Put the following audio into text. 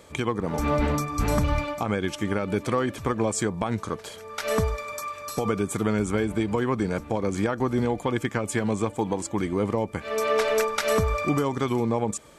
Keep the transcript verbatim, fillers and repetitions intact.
kilogramov. Američki grad Detroit proglasio bankrot. Pobjede Crvene zvezde i Vojvodine, poraz Jagodine u kvalifikacijama za Fudbalsku ligu Evrope. U Beogradu u Novom